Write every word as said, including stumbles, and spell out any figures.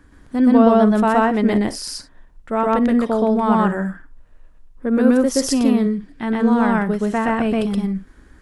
Then boil them five minutes. Drop into cold water. Remove the skin and lard with fat bacon.